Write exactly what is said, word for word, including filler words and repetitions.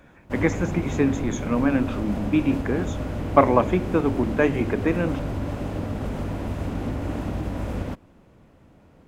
Aquestes llicències s'anomenen subempíriques per l'efecte de contagi que tenen